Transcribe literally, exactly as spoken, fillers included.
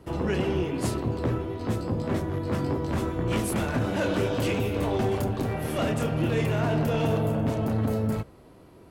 Rains. It's my hurricane on fighter plane I love.